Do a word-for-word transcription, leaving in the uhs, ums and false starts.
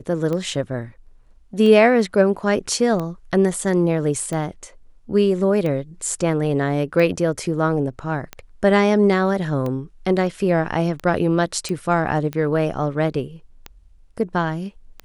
with a little shiver. The air has grown quite chill, and the sun nearly set. We loitered, Stanley and I, a great deal too long in the park, but I am now at home, and I fear I have brought you much too far out of your way already. Goodbye.